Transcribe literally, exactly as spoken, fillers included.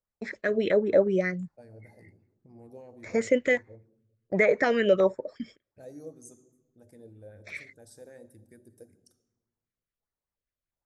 قوي قوي قوي يعني. ايوه ده حقيقي، الموضوع بيبقى تحس انت مختلف. ده طعم النظافة. ايوه بالظبط، لكن ال- الاكل بتاع الشارع انت بجد بتاكل